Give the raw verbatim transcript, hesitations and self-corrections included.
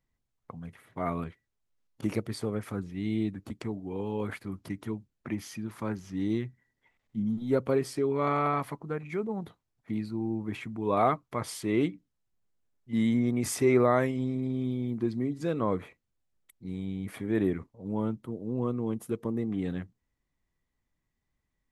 como é que fala? O que que a pessoa vai fazer, do que que eu gosto, o que que eu preciso fazer. E apareceu a faculdade de odonto. Fiz o vestibular, passei e iniciei lá em dois mil e dezenove, em fevereiro, um ano, um ano antes da pandemia, né?